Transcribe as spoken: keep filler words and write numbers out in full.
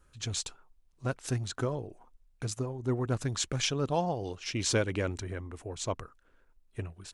Just let things go, as though there were nothing special at all, she said again to him before supper, in a whisper.